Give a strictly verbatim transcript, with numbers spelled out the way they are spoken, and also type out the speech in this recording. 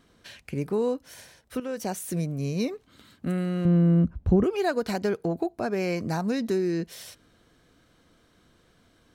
그리고 블루자스민님, 음, 보름이라고 다들 오곡밥에 나물들